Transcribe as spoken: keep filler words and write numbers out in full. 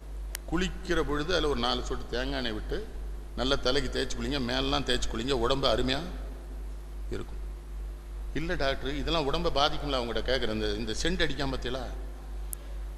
குளிக்கிற பொழுது அதில் ஒரு நாலு சொட்டு தேங்காய் எண்ணெய் விட்டு நல்லா தலைக்கு தேய்ச்சி குளிங்க, மேலெலாம் தேய்ச்சி குளிங்க, உடம்பு அருமையாக இருக்கும். இல்லை டாக்டர் இதெல்லாம் உடம்பை பாதிக்கும்ல அவங்கள்ட்ட கேட்குற இந்த இந்த சென்ட் அடிக்காம பார்த்தீங்களா,